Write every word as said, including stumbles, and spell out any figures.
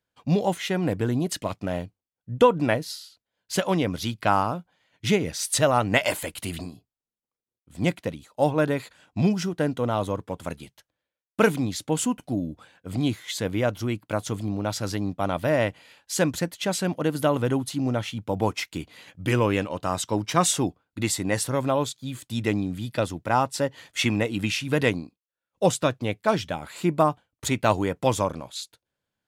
mu ovšem nebyly nic platné. Dodnes se o něm říká, že je zcela neefektivní. V některých ohledech můžu tento názor potvrdit. První z posudků, v nichž se vyjadřuji k pracovnímu nasazení pana V., jsem před časem odevzdal vedoucímu naší pobočky. Bylo jen otázkou času, kdy si nesrovnalostí v týdenním výkazu práce všimne i vyšší vedení. Ostatně každá chyba přitahuje pozornost.